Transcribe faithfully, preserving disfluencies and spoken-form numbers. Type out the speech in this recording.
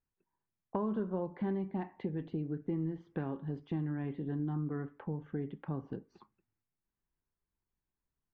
Older volcanic activity within this belt has generated a number of porphyry deposits.